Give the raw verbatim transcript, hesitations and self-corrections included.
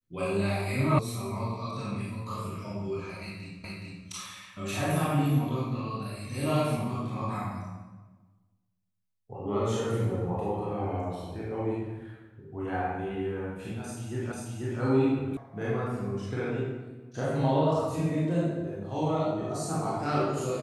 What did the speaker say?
ولا يا اما صالونات اكتر ما بيفكر في الحب والحاجات دي دي فمش عارف اعمل ايه في موضوع الطلاق ده. انت ايه رايك في موضوع الطلاق عامه؟ والله أنا شايف إن الموضوع ده خطير قوي. ويعني في ناس كتير كتير قوي دايما في المشكلة دي. شايف الموضوع ده خطير جدا لأن هو بيأثر بعد كده على الأسرة.